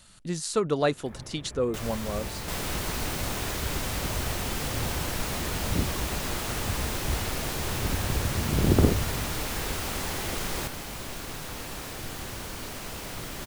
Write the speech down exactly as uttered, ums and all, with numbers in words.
It is so delightful to teach those one loves.